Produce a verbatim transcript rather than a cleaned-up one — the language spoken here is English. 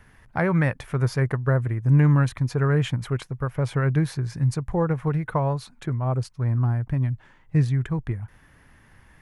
I omit, for the sake of brevity, the numerous considerations which the professor adduces in support of what he calls, too modestly in my opinion, his utopia.